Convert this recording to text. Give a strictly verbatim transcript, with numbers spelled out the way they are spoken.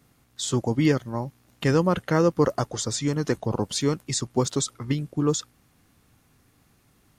Su gobierno quedó marcado por acusaciones de corrupción y supuestos vínculos